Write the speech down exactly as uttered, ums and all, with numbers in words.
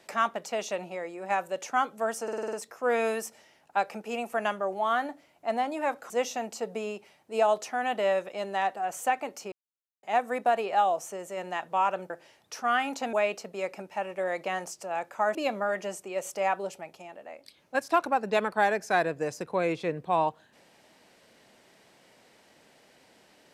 competition here. You have the Trump versus Cruz uh, competing for number one, and then you have positioned to be the alternative in that uh, second tier. Everybody else is in that bottom, trying to way to be a competitor against uh, Carson emerges the establishment candidate. Let's talk about the Democratic side of this equation, Paul.